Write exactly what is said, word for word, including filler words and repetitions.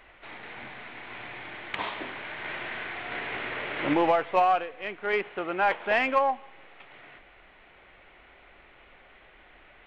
We'll move our saw to increase to the next angle.